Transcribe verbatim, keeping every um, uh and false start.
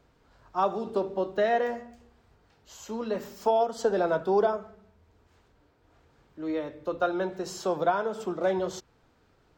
ha avuto potere sulle forze della natura, lui è totalmente sovrano sul regno.